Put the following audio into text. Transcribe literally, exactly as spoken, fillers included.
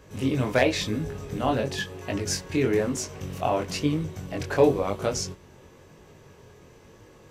The innovation, knowledge and experience of our team and co-workers